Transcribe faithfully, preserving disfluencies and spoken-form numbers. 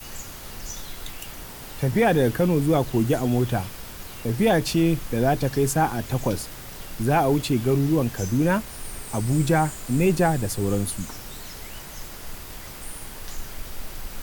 Tafiya daga Kano zuwa Kogi a mota tafiya ce da za ta kai sa'a takwas. Za a wuce garuruwan Kaduna, Abuja, Neja da sauransu.